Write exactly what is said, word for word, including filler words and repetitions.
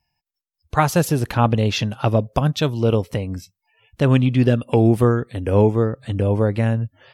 Process is a combination of a bunch of little things that when you do them over and over and over again,